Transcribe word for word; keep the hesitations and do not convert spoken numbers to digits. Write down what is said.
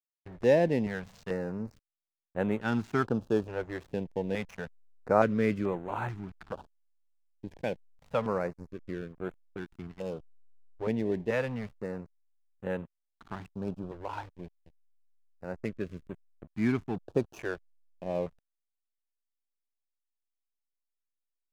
dead in your sins and the uncircumcision of your sinful nature. God made you alive with Christ. This kind of summarizes it here in verse thirteen. When you were dead in your sins, then Christ made you alive with him. And I think this is a beautiful picture of